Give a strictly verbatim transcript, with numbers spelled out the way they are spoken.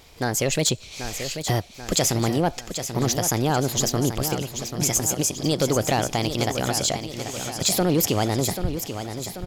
nadam se još veći, e, počeo sam umanjivati ono što sam ja, odnosno što smo mi postigli. Mislim, sam, mislim, nije to dugo trajalo, taj neki negativan osjećaj. Znači, ono ljudski valjda, ne znam.